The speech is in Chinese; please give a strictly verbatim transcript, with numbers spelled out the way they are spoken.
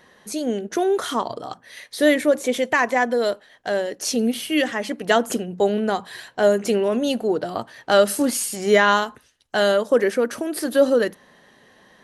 进中考了，所以说其实大家的呃情绪还是比较紧绷的，呃紧锣密鼓的呃复习呀，呃或者说冲刺最后的。